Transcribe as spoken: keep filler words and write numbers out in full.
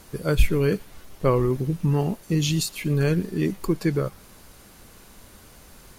est assurée par le groupement Egis Tunnels et Coteba.